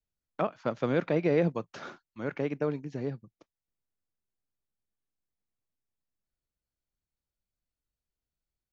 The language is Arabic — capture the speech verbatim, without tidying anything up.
اه ف- فمايوركا هيجي هيهبط. مايوركا هيجي الدوري الانجليزي هيهبط.